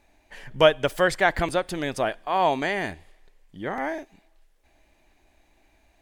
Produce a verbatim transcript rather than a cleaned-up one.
But the first guy comes up to me and it's like, oh, man, you all right?